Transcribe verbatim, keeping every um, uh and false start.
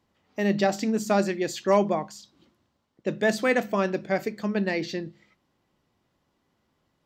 and adjusting the size of your scroll box. The best way to find the perfect combination